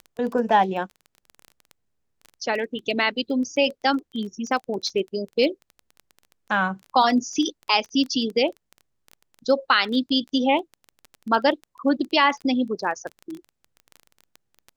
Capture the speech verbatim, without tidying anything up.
बिल्कुल तालियां। चलो ठीक है, मैं भी तुमसे एकदम इजी सा पूछ लेती हूँ फिर। हाँ। कौन सी ऐसी चीज है जो पानी पीती है मगर खुद प्यास नहीं बुझा सकती?